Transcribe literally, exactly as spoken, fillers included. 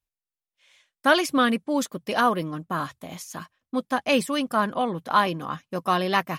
Talismaani puuskutti auringon paahteessa, mutta ei suinkaan ollut ainoa, joka oli läkähtänyt